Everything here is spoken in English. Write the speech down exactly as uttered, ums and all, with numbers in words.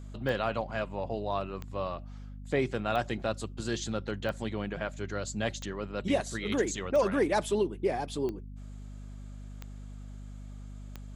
admit I don't have a whole lot of uh, faith in that. I think that's a position that they're definitely going to have to address next year, whether that be yes, free agreed. agency or the no, draft. Agreed. Absolutely. Yeah, absolutely.